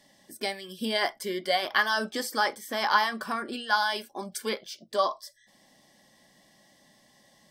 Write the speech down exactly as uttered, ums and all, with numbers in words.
is going here today, and I would just like to say I am currently live on twitch dot